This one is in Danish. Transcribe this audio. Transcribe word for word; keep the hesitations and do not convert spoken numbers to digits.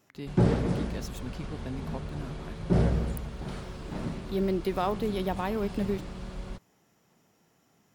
det gik, altså hvis man kigger på, hvordan din krop den arbejder? Jamen, det var jo det. Jeg var jo ikke nervøs.